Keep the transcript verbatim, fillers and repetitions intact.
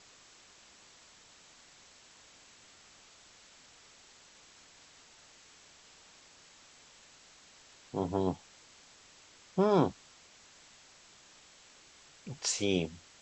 Ujú. Mm, sí.